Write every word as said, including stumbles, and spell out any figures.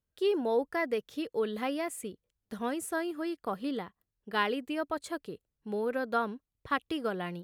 କି ମଉକା ଦେଖି ଓହ୍ଲାଇ ଆସି, ଧଇଁସଇଁ ହୋଇ କହିଲା, ଗାଳିଦିଅ ପଛକେ, ମୋର ଦମ୍ ଫାଟିଗଲାଣି ।